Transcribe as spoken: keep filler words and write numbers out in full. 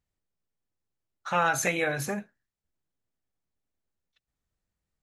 हाँ सही है वैसे।